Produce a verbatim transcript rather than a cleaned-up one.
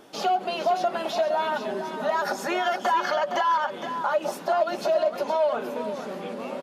מראש הממשלה להחזיר את ההחלטה ההיסטורית של אתמול.